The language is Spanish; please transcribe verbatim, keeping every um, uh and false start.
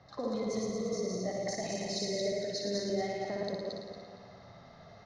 Comienzan a presentar exageraciones de personalidad y carácter.